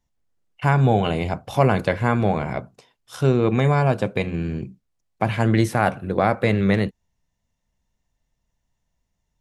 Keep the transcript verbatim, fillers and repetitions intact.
ห้าโมงอะไรเงี้ยครับพอหลังจากห้าโมงอะครับคือไม่ว่าเราจะเป็นประธานบริษัทหรือว่าเป็นแมเน